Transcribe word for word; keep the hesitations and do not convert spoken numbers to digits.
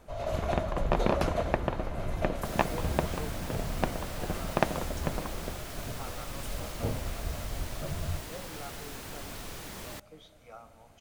Cristiano